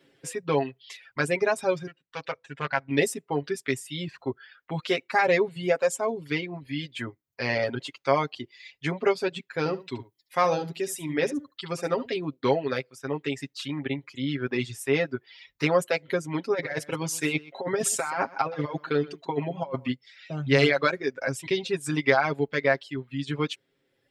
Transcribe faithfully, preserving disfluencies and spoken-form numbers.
esse dom. Mas é engraçado você to to ter tocado nesse ponto específico, porque, cara, eu vi, até salvei um vídeo, eh, no TikTok, de um professor de canto falando que, assim, mesmo que você não tenha o dom, né, que você não tem esse timbre incrível desde cedo, tem umas técnicas muito legais pra você começar a levar o canto como hobby. E aí Aham. agora que assim que a gente desligar, eu vou pegar aqui o vídeo e vou te